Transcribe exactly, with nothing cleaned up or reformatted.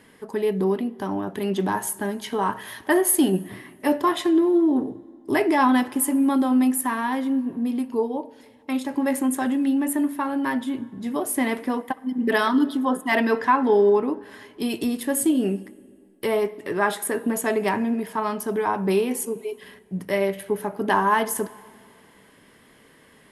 acolhedor, então eu aprendi bastante lá. Mas assim, eu tô achando legal, né? Porque você me mandou uma mensagem, me ligou, a gente tá conversando só de mim, mas você não fala nada de, de você, né? Porque eu tava lembrando que você era meu calouro e, e, tipo assim. É, eu acho que você começou a ligar me, me falando sobre o A B, sobre é, tipo, faculdade, sobre